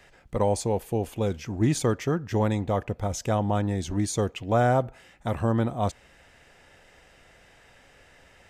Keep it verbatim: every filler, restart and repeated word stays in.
but also a full-fledged researcher, joining Doctor Pascal Magnet's research lab at Herman Ostrower